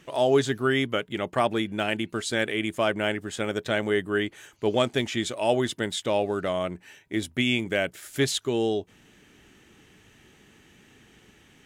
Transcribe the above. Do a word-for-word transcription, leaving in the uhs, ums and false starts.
always agree, but, you know, probably ninety percent, eighty-five, ninety percent of the time we agree. But one thing she's always been stalwart on is being that fiscal